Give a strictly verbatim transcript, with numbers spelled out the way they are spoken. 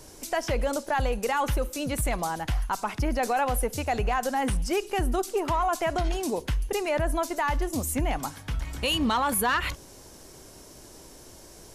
Está chegando para alegrar o seu fim de semana. A partir de agora você fica ligado nas dicas do que rola até domingo. Primeiras novidades no cinema. Em Malazarte,